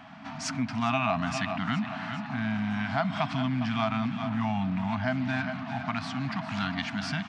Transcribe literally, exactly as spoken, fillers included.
sıkıntılara rağmen sektörün hem katılımcıların yoğunluğu hem de operasyonun çok güzel geçmesi